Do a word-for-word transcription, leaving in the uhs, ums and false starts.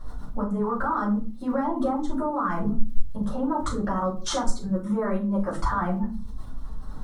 When they were gone, he ran again to the line and came up to the battle just in the very nick of time.